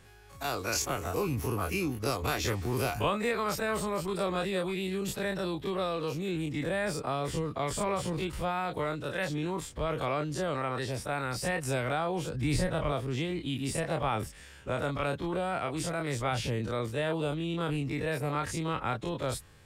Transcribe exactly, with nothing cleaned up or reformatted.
El despertador informatiu del Baix Empordà. Bon dia, com esteu? Són les vuit del matí d'avui, dilluns trenta d'octubre del dos mil vint-i-tres. El, el sol ha sortit fa quaranta-tres minuts per Calonge, on ara mateix estan a setze graus, disset a Palafrugell i disset a Pals. La temperatura avui serà més baixa, entre els deu de mínima, vint-i-tres de màxima a totes